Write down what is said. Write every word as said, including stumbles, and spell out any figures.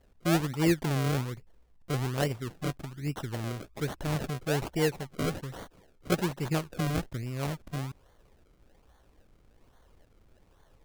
He was aggrieved and annoyed, though he might have reflected each of them with passion for a spiritual purpose. Purpose did not come after me often.